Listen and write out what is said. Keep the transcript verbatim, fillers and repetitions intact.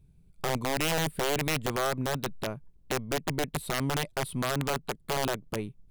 ਅੰਗੂਰੀ ਨੇ ਫੇਰ ਵੀ ਜਵਾਬ ਨਾ ਦਿੱਤਾ ਤੇ ਬਿਟ ਬਿਟ ਸਾਹਮਣੇ ਅਸਮਾਨ ਵੱਲ ਤੱਕਣ ਲੱਗ ਪਈ.